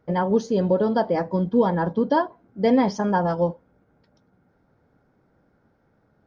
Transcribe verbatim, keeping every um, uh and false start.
nagusien borondatea kontuan hartuta, dena esanda dago.